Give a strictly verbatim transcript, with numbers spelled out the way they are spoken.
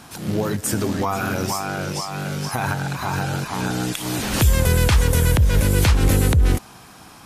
Word to the wise. wise.